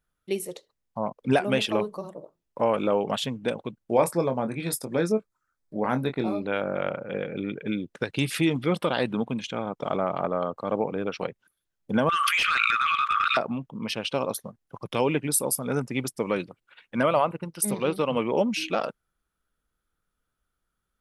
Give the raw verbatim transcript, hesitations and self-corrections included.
ليزر. اه لا اللي هو ماشي، مقاوم لو الكهرباء. اه لو عشان ده كنت، واصلا لو ما عندكيش استابلايزر وعندك ال- اه. ال- التكييف فيه انفرتر، عادي ممكن نشتغل على على كهرباء قليله شويه. انما لو مفيش، لا ممكن مش هيشتغل اصلا. فكنت هقول لك لسه اصلا لازم تجيب استابلايزر. انما لو عندك انت م- م. استابلايزر وما بيقومش، لا